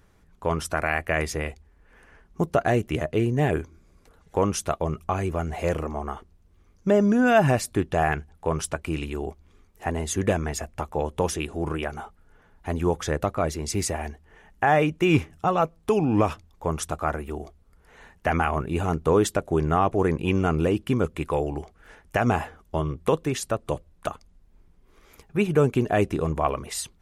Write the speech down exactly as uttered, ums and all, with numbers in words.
Konsta rääkäisee. Mutta äitiä ei näy. Konsta on aivan hermona. Me myöhästytään, Konsta kiljuu. Hänen sydämensä takoo tosi hurjana. Hän juoksee takaisin sisään. Äiti, ala tulla, Konsta karjuu. Tämä on ihan toista kuin naapurin Innan leikkimökkikoulu. Tämä on totista totta. Vihdoinkin äiti on valmis.